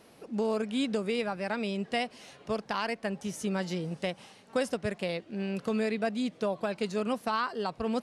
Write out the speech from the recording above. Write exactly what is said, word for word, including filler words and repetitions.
Borghi doveva veramente portare tantissima gente. Questo perché, come ho ribadito qualche giorno fa, la promozione